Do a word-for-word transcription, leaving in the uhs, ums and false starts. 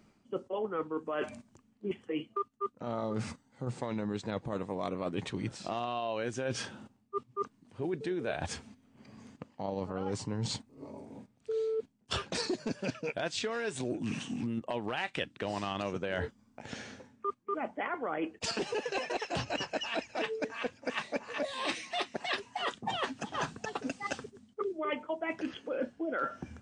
the phone number, but let me see. Oh, her phone number is now part of a lot of other tweets. Oh, is it? Who would do that? All of our uh, listeners. That sure is a racket going on over there. You got that right. Why go back to Twitter?